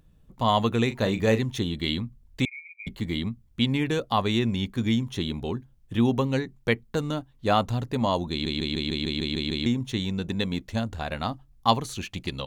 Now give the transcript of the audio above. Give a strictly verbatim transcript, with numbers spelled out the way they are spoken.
പാവകളെ കൈകാര്യം ചെയ്യുകയും തിരിക്കുകയും പിന്നീട് അവയെ നീക്കുകയും ചെയ്യുമ്പോൾ രൂപങ്ങൾ പെട്ടെന്ന് യാഥാർത്ഥ്യമാവുകയും ചെയ്യുന്നതിന്റെ മിഥ്യാധാരണ അവർ സൃഷ്ടിക്കുന്നു.